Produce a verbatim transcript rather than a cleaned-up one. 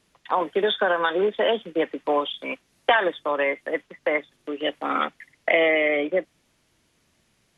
ο κύριος Καραμανλής έχει διατυπώσει και άλλες φορές τις θέσεις του για, τα, ε, για